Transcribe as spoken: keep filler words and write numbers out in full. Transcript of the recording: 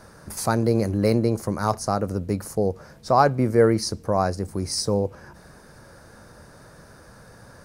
funding and lending from outside of the Big Four. So I'd be very surprised if we saw